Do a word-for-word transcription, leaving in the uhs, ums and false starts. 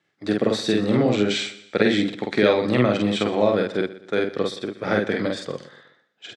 kde proste nemôžeš prežiť, pokiaľ nemáš niečo v hlave. To je, to je proste high-tech mesto. Že